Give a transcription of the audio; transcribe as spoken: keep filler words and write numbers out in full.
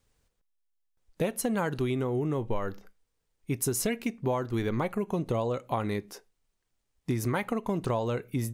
That's an Arduino Uno board. It's a circuit board with a microcontroller on it. This microcontroller is